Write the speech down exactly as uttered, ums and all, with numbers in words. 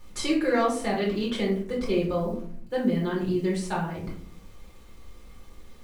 Two girls sat at each end of the table, the men on either side.